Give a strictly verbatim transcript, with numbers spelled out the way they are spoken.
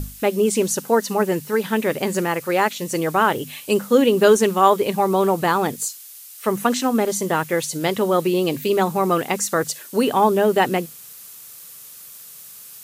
Magnesium supports more than three hundred enzymatic reactions in your body, including those involved in hormonal balance. From functional medicine doctors to mental well-being and female hormone experts, we all know that magnesium